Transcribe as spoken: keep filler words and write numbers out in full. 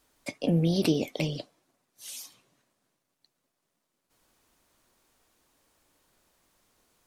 immediately.